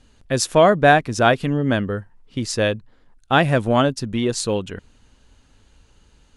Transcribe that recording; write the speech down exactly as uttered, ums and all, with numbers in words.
As far back as I can remember, he said, I have wanted to be a soldier.